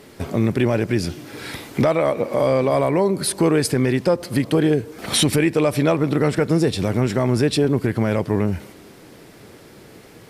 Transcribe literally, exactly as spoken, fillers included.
în prima repriză. Dar la, la lung, scorul este meritat, victorie suferită la final pentru că am jucat în zece. Dacă nu jucam în zece, nu cred că mai erau probleme.